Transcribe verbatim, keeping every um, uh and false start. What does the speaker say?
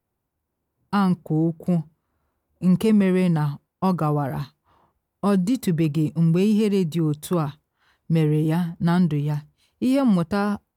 a nke ukwuu nke mere na ọ gawara. Ọ dịtụbeghị mgbe ihere dị otu a mere ya na ndụ ya. Ihe mmụta